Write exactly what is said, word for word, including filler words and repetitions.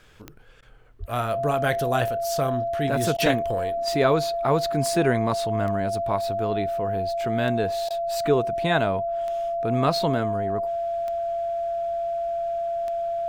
uh, brought back to life at some previous checkpoint. Thing. See, I was I was considering muscle memory as a possibility for his tremendous skill at the piano, but muscle memory requires